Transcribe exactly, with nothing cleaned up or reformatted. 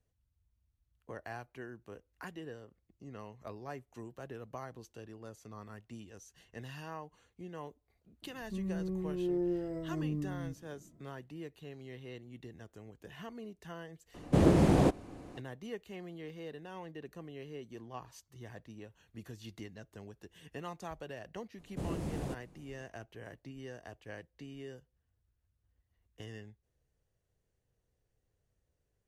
or after, but I did a, you know, a life group. I did a Bible study lesson on ideas and how, you know, can I ask you guys a question? How many times has an idea came in your head and you did nothing with it? How many times an idea came in your head and not only did it come in your head, you lost the idea because you did nothing with it? And on top of that, don't you keep on getting idea after idea after idea? And